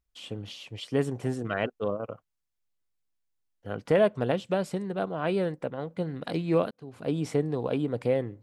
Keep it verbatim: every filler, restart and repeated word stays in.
مش مش مش لازم تنزل مع عيال صغيرة. انا قلت لك ملهاش بقى سن بقى معين، انت ممكن اي وقت وفي اي سن واي مكان.